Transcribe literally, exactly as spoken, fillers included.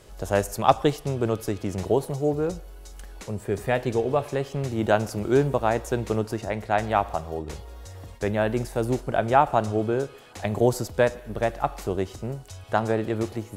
Das heißt, zum Abrichten benutze ich diesen großen Hobel und für fertige Oberflächen, die dann zum Ölen bereit sind, benutze ich einen kleinen Japan-Hobel. Wenn ihr allerdings versucht, mit einem Japan-Hobel ein großes Brett abzurichten, dann werdet ihr wirklich